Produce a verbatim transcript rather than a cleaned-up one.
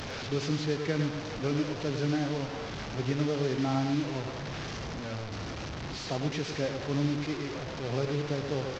Byl jsem svědkem velmi otevřeného hodinového jednání o stavu české ekonomiky i o pohledu této